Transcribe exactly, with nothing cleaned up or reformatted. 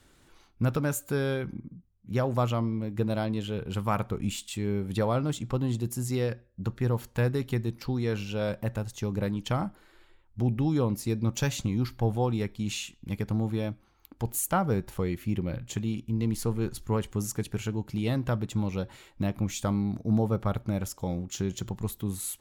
Natomiast ja uważam generalnie, że, że warto iść w działalność i podjąć decyzję dopiero wtedy, kiedy czujesz, że etat cię ogranicza, budując jednocześnie już powoli jakieś, jak ja to mówię, podstawy twojej firmy, czyli innymi słowy spróbować pozyskać pierwszego klienta, być może na jakąś tam umowę partnerską, czy, czy po prostu